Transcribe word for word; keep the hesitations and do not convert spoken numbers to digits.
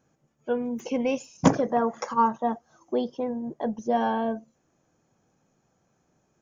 From Canis to Belcarta we can observe